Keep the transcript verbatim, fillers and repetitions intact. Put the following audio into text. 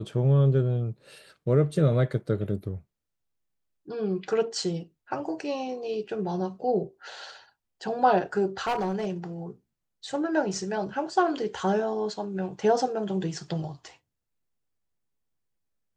적응하는 데는 어렵진 않았겠다, 그래도. 음, 그렇지. 한국인이 좀 많았고, 정말 그 반 안에 뭐, 스무 명 있으면 한국 사람들이 다여섯 명, 대여섯 명 정도 있었던 것 같아.